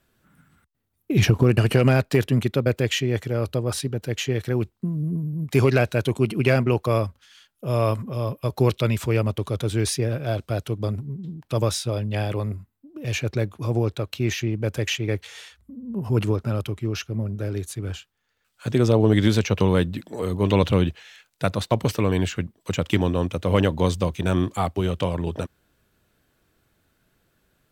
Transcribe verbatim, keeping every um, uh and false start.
És akkor, hogyha már áttértünk itt a betegségekre, a tavaszi betegségekre, úgy, ti hogy láttátok, úgy, úgy ámblok a, a, a, a kortani folyamatokat az őszi Árpátokban, tavasszal, nyáron, esetleg, ha voltak késői betegségek, hogy volt nálatok, Jóska, mondd el, légy szíves. Hát igazából még visszacsatolva egy gondolatra, hogy tehát azt tapasztalom én is, hogy, bocsánat, kimondom, tehát a hanyaggazda, aki nem ápolja a tarlót, nem